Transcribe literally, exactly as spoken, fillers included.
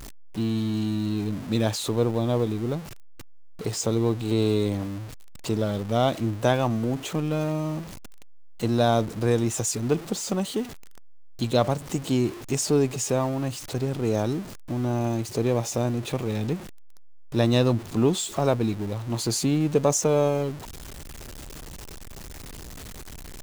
Y mira, es súper buena película. Es algo que, que la verdad indaga mucho en la, en la realización del personaje. Y que aparte que eso de que sea una historia real, una historia basada en hechos reales, le añade un plus a la película. No sé si te pasa.